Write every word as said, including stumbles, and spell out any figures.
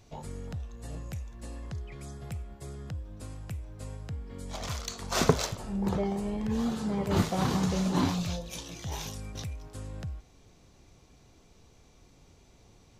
And then, meron pa akong binigyan.